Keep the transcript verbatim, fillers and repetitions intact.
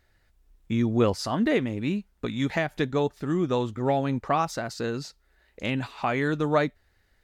You will someday maybe, but you have to go through those growing processes and hire the right